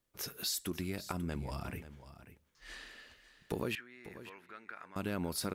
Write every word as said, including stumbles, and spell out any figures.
Studie a memoáry. Považuji Wolfganga Amadea Mozarta